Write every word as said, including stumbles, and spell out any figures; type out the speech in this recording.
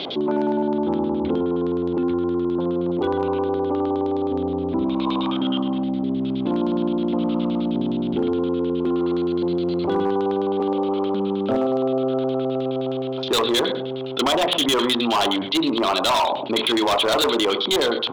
Still here? There might actually be a reason why you didn't yawn at all. Make sure you watch our other video here to